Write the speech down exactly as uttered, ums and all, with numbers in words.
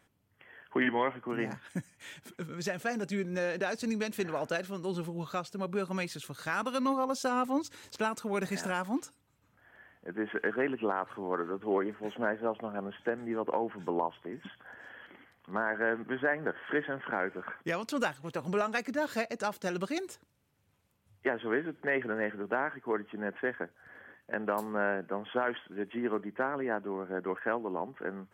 Goedemorgen, Corine. Ja. We zijn fijn dat u in de uitzending bent, vinden we altijd van onze vroege gasten. Maar burgemeesters vergaderen nog alles 's avonds. Is het laat geworden gisteravond? Ja. Het is redelijk laat geworden. Dat hoor je volgens mij zelfs nog aan een stem die wat overbelast is. Maar uh, we zijn er, fris en fruitig. Ja, want vandaag wordt toch een belangrijke dag, hè? Het aftellen begint. Ja, zo is het. negenennegentig dagen, ik hoorde het je net zeggen. En dan, uh, dan zuist de Giro d'Italia door, uh, door Gelderland. En